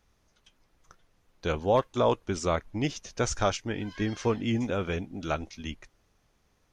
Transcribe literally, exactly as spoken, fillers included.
Der Wortlaut besagt nicht, dass Kaschmir in dem von Ihnen erwähnten Land liegt.